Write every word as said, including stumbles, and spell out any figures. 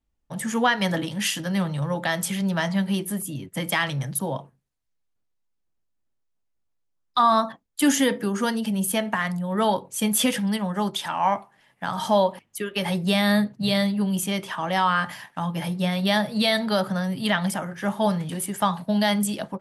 就是外面的零食的那种牛肉干，其实你完全可以自己在家里面做。嗯，就是比如说，你肯定先把牛肉先切成那种肉条儿，然后就是给它腌腌，用一些调料啊，然后给它腌腌腌个可能一两个小时之后，你就去放烘干机或